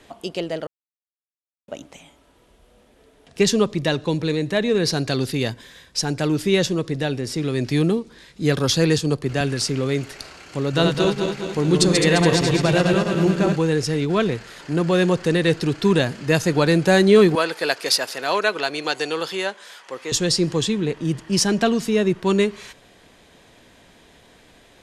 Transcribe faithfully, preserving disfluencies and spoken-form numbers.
y que el del veinte. Que es un hospital complementario del Santa Lucía. Santa Lucía es un hospital del siglo veintiuno y el Rosell es un hospital del siglo veinte. Por lo tanto, por mucho que queramos equipararlos, nunca pueden ser iguales. No podemos tener estructuras de hace cuarenta años igual que las que se hacen ahora, con la misma tecnología, porque eso es imposible. Y, y Santa Lucía dispone